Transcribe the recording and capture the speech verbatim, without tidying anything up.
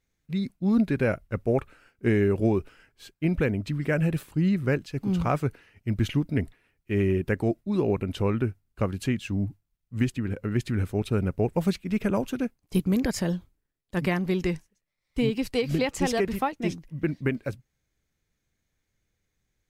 lige uden det der abortråd øh, indblanding. De vil gerne have det frie valg til at kunne mm. træffe en beslutning, øh, der går ud over den tolvte graviditetsuge, hvis de, vil have, hvis de vil have foretaget en abort. Hvorfor skal de ikke have lov til det? Det er et mindretal, der gerne vil det. Det er ikke, det er ikke flertallet af befolkningen. De, det, men, men altså,